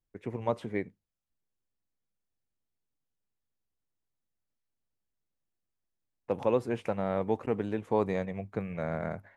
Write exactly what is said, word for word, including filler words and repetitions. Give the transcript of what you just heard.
بتشوف الماتش فين؟ طب خلاص قشطة، انا بكره بالليل فاضي يعني، ممكن آه،